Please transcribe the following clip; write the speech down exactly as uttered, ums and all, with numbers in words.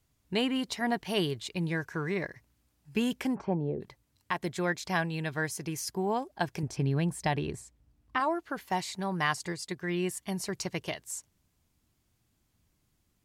Maybe turn a page in your career. Be continued at the Georgetown University School of Continuing Studies. Our professional master's degrees and certificates